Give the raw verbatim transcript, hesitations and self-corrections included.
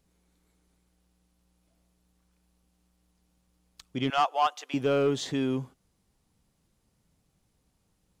We do not want to be those who